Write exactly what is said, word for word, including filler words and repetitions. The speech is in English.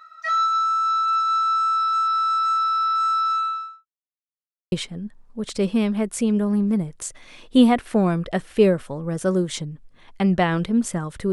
Which to him had seemed only minutes, he had formed a fearful resolution, and bound himself to